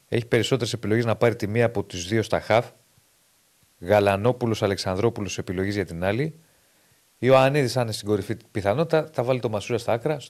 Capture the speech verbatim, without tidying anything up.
Έχει περισσότερες επιλογές να πάρει τη μία από τις δύο στα χαφ. Γαλανόπουλος, Αλεξανδρόπουλος επιλογής για την άλλη. Ιωαννίδης, αν είναι στην κορυφή πιθανότητα, θα βάλει το Μασούρα στα άκρα.